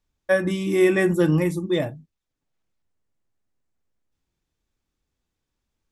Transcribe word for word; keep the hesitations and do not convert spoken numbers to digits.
Đi lên rừng hay xuống biển?